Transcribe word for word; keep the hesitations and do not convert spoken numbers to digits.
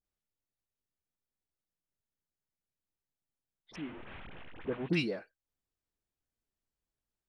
Sí, de putilla.